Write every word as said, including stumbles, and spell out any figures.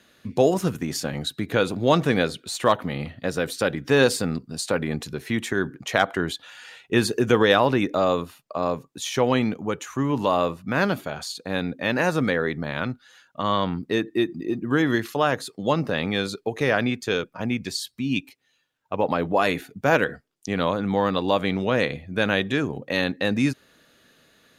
both of these things, because one thing that's struck me as I've studied this and studied into the future chapters is the reality of of showing what true love manifests. And and as a married man, um, it it it really reflects one thing is, okay, I need to I need to speak about my wife better, you know, and more in a loving way than I do. And and these